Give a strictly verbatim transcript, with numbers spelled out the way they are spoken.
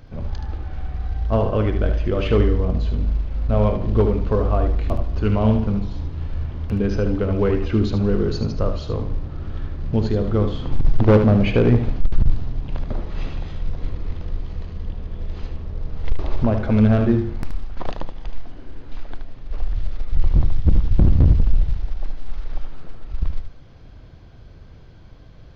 No. I'll, I'll get back to you. I'll show you around soon. Now I'm going for a hike up to the mountains, and they said I'm gonna wade through some rivers and stuff, so we'll see how it goes. I got my machete. Might come in handy.